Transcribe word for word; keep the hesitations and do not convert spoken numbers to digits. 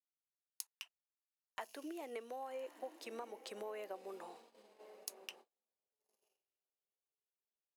Atumia nĩ moĩ gũkima mũkimo wega mũno.